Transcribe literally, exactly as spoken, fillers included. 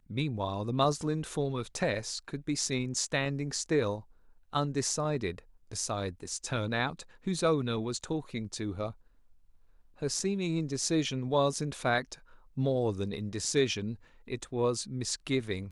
Meanwhile, the muslined form of Tess could be seen standing still, undecided, beside this turnout whose owner was talking to her. Her seeming indecision was, in fact, more than indecision, it was misgiving.